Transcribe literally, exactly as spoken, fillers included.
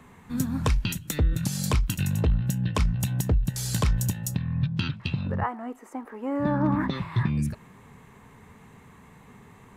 But I know it's the same for you.